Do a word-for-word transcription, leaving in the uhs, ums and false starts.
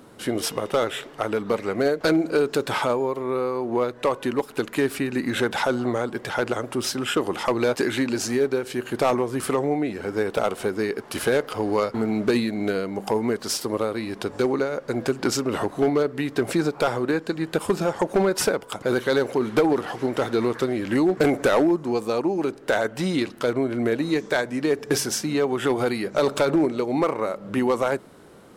ألفين وسبعة عشر على البرلمان أن تتحاور وتعطي الوقت الكافي لإيجاد حل مع الاتحاد العام التونسي للشغل حول تأجيل الزيادة في قطاع الوظيفة العمومية. هذا تعرف هذا اتفاق هو من بين مقومات استمرارية الدولة أن تلتزم الحكومة بتنفيذ التعهدات اللي تأخذها حكومات سابقة. هذا كلام يقول دور الحكومة الوحدة الوطنية اليوم أن تعود وضرورة تعديل قانون المالية تعديلات أساسية وجوهرية. القانون لو مر بوضع